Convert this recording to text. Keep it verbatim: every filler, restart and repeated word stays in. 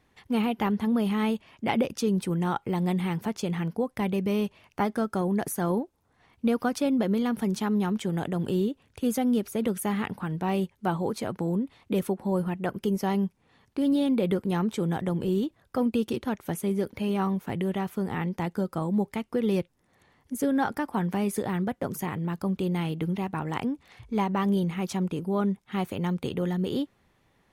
Ngày hai mươi tám tháng mười hai đã đệ trình chủ nợ là Ngân hàng Phát triển Hàn Quốc K D B tái cơ cấu nợ xấu. Nếu có trên bảy mươi lăm phần trăm nhóm chủ nợ đồng ý, thì doanh nghiệp sẽ được gia hạn khoản vay và hỗ trợ vốn để phục hồi hoạt động kinh doanh. Tuy nhiên, để được nhóm chủ nợ đồng ý, công ty kỹ thuật và xây dựng Taeyong phải đưa ra phương án tái cơ cấu một cách quyết liệt. Dư nợ các khoản vay dự án bất động sản mà công ty này đứng ra bảo lãnh là ba nghìn hai trăm tỷ won, hai phẩy năm tỷ đô la Mỹ.